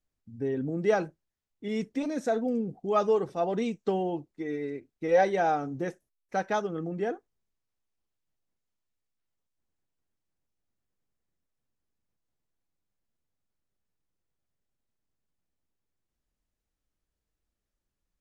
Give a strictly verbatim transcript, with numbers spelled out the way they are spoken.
del Mundial. ¿Y tienes algún jugador favorito que, que haya destacado en el Mundial?